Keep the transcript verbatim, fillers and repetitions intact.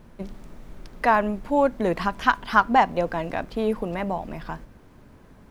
การพูดหรือทักทักแบบเดียวกันกับที่คุณแม่บอกไหมคะ